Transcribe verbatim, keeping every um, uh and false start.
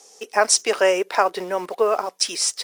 inspiré par de nombreux artistes.